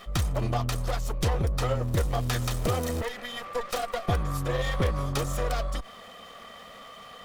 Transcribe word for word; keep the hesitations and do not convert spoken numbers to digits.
I'm about to crash up on the curb, cause my bitch is loving. Baby, if I'm trying to understand me, what should I do?